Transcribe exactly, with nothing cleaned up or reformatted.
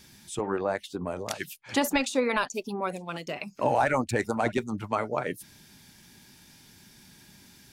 so relaxed in my life. Just make sure you're not taking more than one a day. Oh, I don't take them. I give them to my wife.